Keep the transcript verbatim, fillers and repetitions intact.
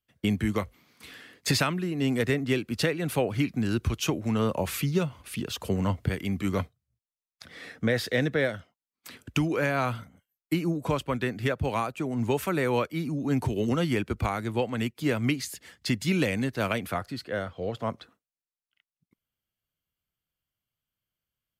indbygger. Til sammenligning er den hjælp, Italien får, helt nede på to hundrede og fireogfirs kroner per indbygger. Mads Anneberg, du er E U-korrespondent her på radioen. Hvorfor laver E U en coronahjælpepakke, hvor man ikke giver mest til de lande, der rent faktisk er hårdest ramt?